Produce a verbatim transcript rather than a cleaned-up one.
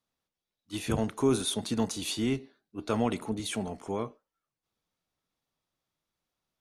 Différentes causes sont identifiées, notamment les conditions d'emploi.